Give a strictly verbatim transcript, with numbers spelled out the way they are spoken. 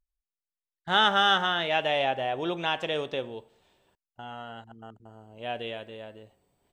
हाँ हाँ हाँ, याद आया याद आया, वो लोग नाच रहे होते हैं वो। हाँ हाँ हाँ, याद है याद है याद है।